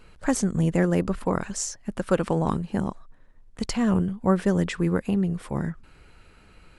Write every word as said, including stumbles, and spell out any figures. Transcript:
Presently there lay before us, at the foot of a long hill, the town or village we were aiming for.